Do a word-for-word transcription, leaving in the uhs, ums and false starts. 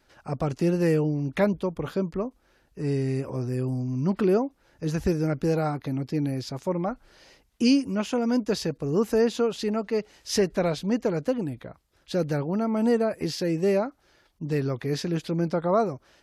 a partir de un canto, por ejemplo, eh, o de un núcleo, es decir, de una piedra que no tiene esa forma, y no solamente se produce eso, sino que se transmite la técnica. O sea, de alguna manera, esa idea de lo que es el instrumento acabado,